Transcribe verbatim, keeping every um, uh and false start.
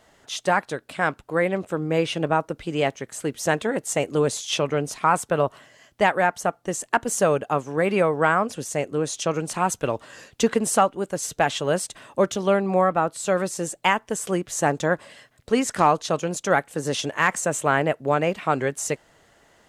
Doctor Kemp, great information about the Pediatric Sleep Center at Saint Louis Children's Hospital. That wraps up this episode of Radio Rounds with Saint Louis Children's Hospital. To consult with a specialist or to learn more about services at the Sleep Center, please call Children's Direct Physician Access Line at one eight hundred six